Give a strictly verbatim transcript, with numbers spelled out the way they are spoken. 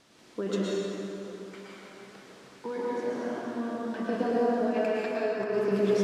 Which or I think that